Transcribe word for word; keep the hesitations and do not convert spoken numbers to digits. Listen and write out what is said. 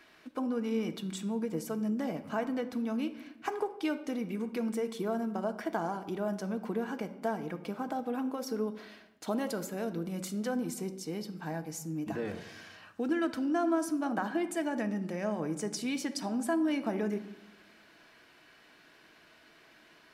협동론이 좀 주목이 됐었는데 바이든 대통령이 한국 기업들이 미국 경제에 기여하는 바가 크다. 이러한 점을 고려하겠다. 이렇게 화답을 한 것으로 전해져서요. 논의에 진전이 있을지 좀 봐야겠습니다. 네. 오늘로 동남아 순방 나흘째가 되는데요. 이제 지 이십 정상회의 관련